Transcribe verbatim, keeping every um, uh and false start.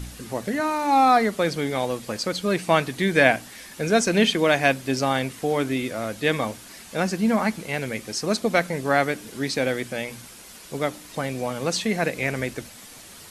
and forth. Yeah, your plane's moving all over the place. So it's really fun to do that. And that's initially what I had designed for the uh, demo. And I said, you know, I can animate this. So let's go back and grab it, reset everything. We'll go plane one, and let's show you how to animate the